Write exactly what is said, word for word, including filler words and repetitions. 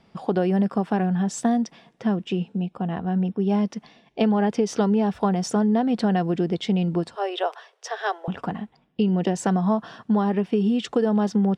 خدایان کافران هستند توجیه می کند و می گوید امارت اسلامی افغانستان نمیتونه وجود چنین بت‌هایی را تحمل کند. این مجسمه ها معرفی هیچ کدام از